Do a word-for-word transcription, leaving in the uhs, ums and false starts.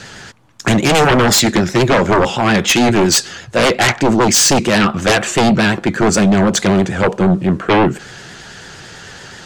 and anyone else you can think of who are high achievers, they actively seek out that feedback because they know it's going to help them improve.